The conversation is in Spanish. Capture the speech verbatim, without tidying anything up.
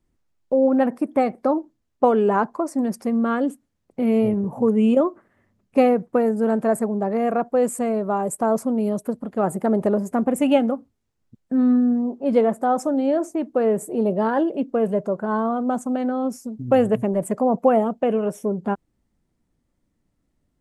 un arquitecto polaco, si no estoy mal, eh, Ujú. judío, que pues durante la Segunda Guerra pues se va a Estados Unidos pues porque básicamente los están persiguiendo. Mm, y llega a Estados Unidos y pues ilegal y pues le toca más o menos pues Ujú. defenderse como pueda, pero resulta